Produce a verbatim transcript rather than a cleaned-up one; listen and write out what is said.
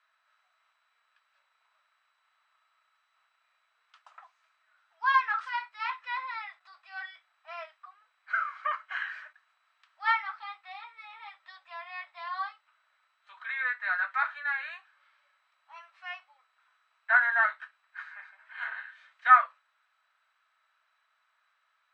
Bueno, gente, este es el tutorial, el, ¿cómo? Bueno, gente, este es el tutorial de hoy. Suscríbete a la página y en Facebook. Dale like. Chao.